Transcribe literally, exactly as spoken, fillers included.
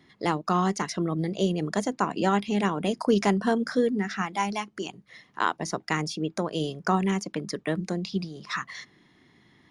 แล้วก็จากชมรมนั่นเองเนี่ยมันก็จะต่อยอดให้เราได้คุยกันเพิ่มขึ้นนะคะได้แลกเปลี่ยนอ่าประสบการณ์ชีวิตตัวเองก็น่าจะเป็นจุดเริ่มต้นที่ดีค่ะ